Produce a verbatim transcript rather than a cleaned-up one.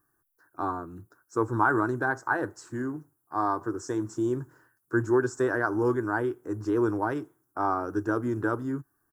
Um, so for my running backs, I have two uh, for the same team. For Georgia State, I got Logan Wright and Jalen White, uh, the W and W.